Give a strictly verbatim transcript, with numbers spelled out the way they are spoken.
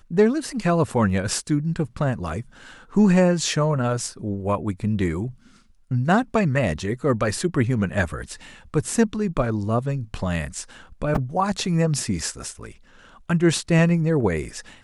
There lives in California a student of plant life who has shown us what we can do, not by magic or by superhuman efforts, but simply by loving plants, by watching them ceaselessly, understanding their ways,